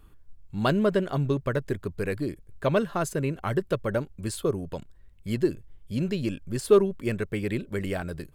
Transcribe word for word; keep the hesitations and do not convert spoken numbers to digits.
மன்மதன் அம்பு படத்திற்குப் பிறகு கமல்ஹாசனின் அடுத்த படம் விஸ்வரூபம், இது இந்தியில் விஸ்வரூப் என்ற பெயரில் வெளியானது.